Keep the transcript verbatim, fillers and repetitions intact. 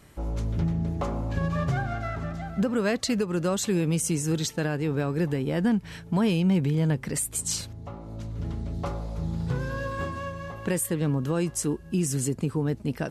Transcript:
Dobro večer i dobrodošli u emisiju Izvorišta Radio Beograda jedan. Moje ime je Biljana Krstić. Predstavljamo dvojicu izuzetnih umetnika